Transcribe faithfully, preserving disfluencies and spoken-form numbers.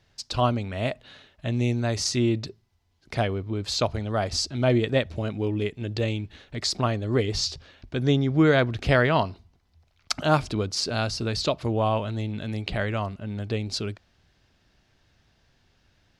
timing, Matt. And then they said, okay, we're, we're stopping the race. And maybe at that point we'll let Nadine explain the rest. But then you were able to carry on afterwards. Uh, so they stopped for a while and then and then carried on. And Nadine sort of